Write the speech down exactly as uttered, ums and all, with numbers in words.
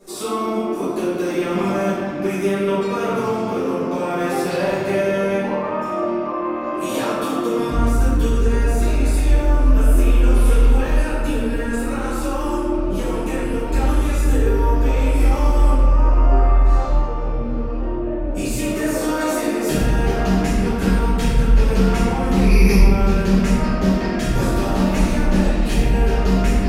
Porque te llamé pidiendo perdón, pero parece que ya tú tomaste tu decisión. Así no se juega, tienes razón. Y aunque no cambies de opinión, y si te soy sincera, no creo que te pueda olvidar.